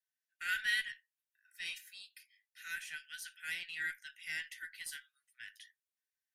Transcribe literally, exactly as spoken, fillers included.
Ahmed Vefik Pasha was a pioneer of the Pan-Turkism movement.